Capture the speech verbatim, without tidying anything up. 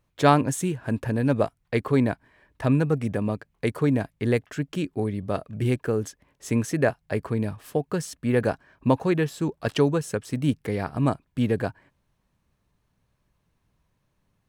ꯆꯥꯡ ꯑꯁꯤ ꯍꯟꯊꯅꯅꯕ ꯑꯩꯈꯣꯏꯅ ꯊꯝꯅꯕꯒꯤꯗꯃꯛ ꯑꯩꯈꯣꯏꯅ ꯏꯂꯦꯛꯇ꯭ꯔꯤꯛꯀꯤ ꯑꯣꯏꯔꯤꯕ ꯚꯦꯍꯤꯀꯜꯁꯁꯤꯡꯁꯤꯗ ꯑꯩꯈꯣꯏꯅ ꯐꯣꯀꯁ ꯄꯤꯔꯒ ꯃꯈꯣꯏꯗꯁꯨ ꯑꯆꯧꯕ ꯁꯕꯁꯤꯗꯤ ꯀꯌꯥ ꯑꯃ ꯄꯤꯔꯒ